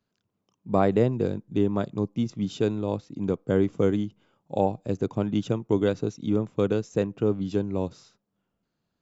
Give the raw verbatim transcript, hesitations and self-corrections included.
by then the they might notice vision loss in the periphery or as the condition progresses even further central vision loss